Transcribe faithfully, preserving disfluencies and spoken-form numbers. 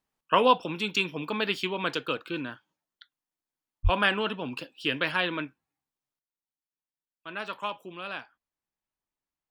เพราะว่าผมจริงๆผมก็ไม่ได้คิดว่ามันจะเกิดขึ้นนะเพราะแมนนวลที่ผมเขียนไปให้มันมันน่าจะครอบคลุมแล้วแหละ